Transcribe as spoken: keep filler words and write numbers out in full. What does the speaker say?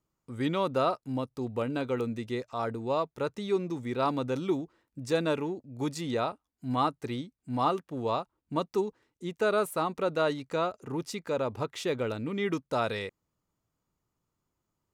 ವಿನೋದ ಮತ್ತು ಬಣ್ಣಗಳೊಂದಿಗೆ ಆಡುವ ಪ್ರತಿಯೊಂದು ವಿರಾಮದಲ್ಲೂ ಜನರು ಗುಜಿಯಾ, ಮಾತ್ರಿ, ಮಾಲ್ಪುವಾ ಮತ್ತು ಇತರ ಸಾಂಪ್ರದಾಯಿಕ ರುಚಿಕರ ಭಕ್ಷ್ಯಗಳನ್ನು ನೀಡುತ್ತಾರೆ.